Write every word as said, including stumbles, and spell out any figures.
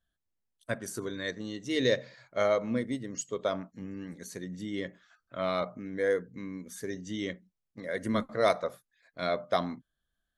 описывали на этой неделе, мы видим, что там среди, среди демократов там